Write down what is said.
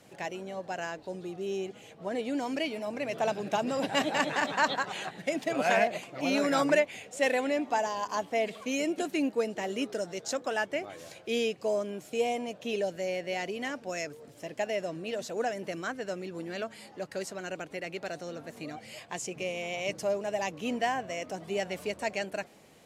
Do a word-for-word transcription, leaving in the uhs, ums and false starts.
Cariño para convivir, bueno, y un hombre, y un hombre, me están apuntando, veinte mujeres, y un hombre se reúnen para hacer ciento cincuenta litros de chocolate y con cien kilos de, de harina, pues cerca de dos mil o seguramente más de dos mil buñuelos los que hoy se van a repartir aquí para todos los vecinos. Así que esto es una de las guindas de estos días de fiesta que han traído.